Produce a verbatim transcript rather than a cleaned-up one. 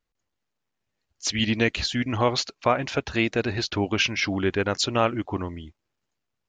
Zwiedineck-Südenhorst war ein Vertreter der historischen Schule der Nationalökonomie.